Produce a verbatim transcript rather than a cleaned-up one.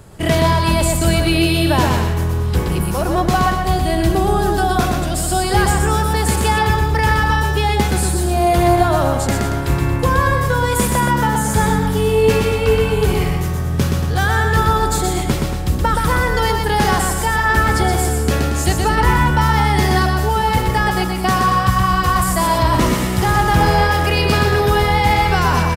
Real y estoy viva y formo parte del mundo. Yo soy las luces que alumbraban bien tus miedos cuando estabas aquí. La noche bajando entre las calles se paraba en la puerta de casa. Cada